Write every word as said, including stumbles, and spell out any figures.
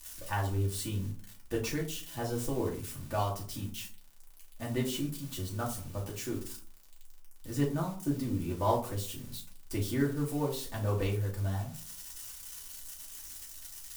As we have seen, the church has authority from God to teach, and if she teaches nothing but the truth, is it not the duty of all Christians to hear her voice and obey her command?